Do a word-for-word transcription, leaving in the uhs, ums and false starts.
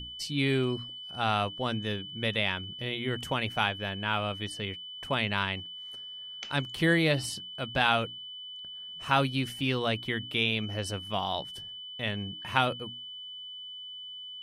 you uh, won the Mid-Am. You were twenty-five then. Now, obviously, you're twenty-nine. I'm curious about how you feel like your game has evolved and how